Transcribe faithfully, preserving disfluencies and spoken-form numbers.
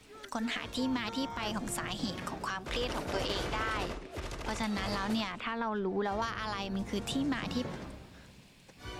ค้นหาที่มาที่ไปของสาเหตุของความเครียดของตัวเองได้เพราะฉะนั้นแล้วเนี่ยถ้าเรารู้แล้วว่าอะไรมันคือที่มาที่